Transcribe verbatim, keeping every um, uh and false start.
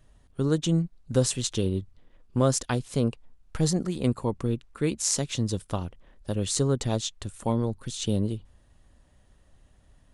Religion, thus restated, must, I think, presently incorporate great sections of thought that are still attached to formal Christianity.